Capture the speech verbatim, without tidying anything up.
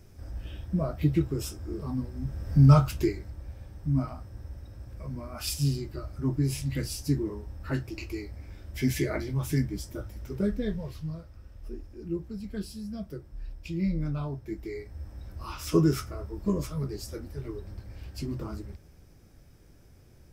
まあ結局あのなくて、まあ、まあしちじかろくじ過ぎかしちじごろ帰ってきて「先生ありませんでした」って言うと、大体もうそのろくじかしちじになったら機嫌が治ってて「あそうですかご苦労様でした」みたいなことで仕事始めて。